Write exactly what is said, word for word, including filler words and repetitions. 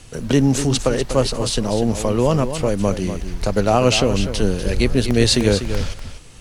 Blindenfußball etwas aus den Augen verloren, habe zwar immer die tabellarische und äh, ergebnismäßige